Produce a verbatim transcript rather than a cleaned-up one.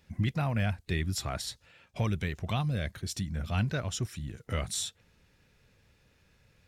Mit navn er David Træs. Holdet bag programmet er Christine Randa og Sofie Ørts.